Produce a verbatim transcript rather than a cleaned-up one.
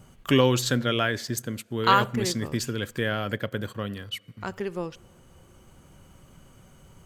closed centralized systems που Ακριβώς. έχουμε συνηθίσει τα τελευταία δεκαπέντε χρόνια. Ακριβώς.